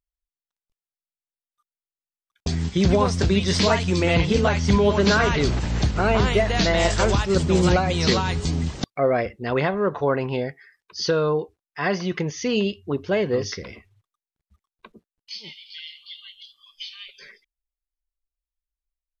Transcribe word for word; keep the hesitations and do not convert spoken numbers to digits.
He wants to be just like you, man. He likes you more than I do. I ain't that mad. I'm still being lied to. Alright, now we have a recording here. So, as you can see, we play this. Okay.